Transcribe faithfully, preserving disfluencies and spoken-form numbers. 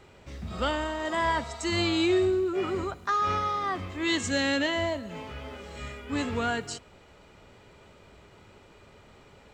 But after you I presented with what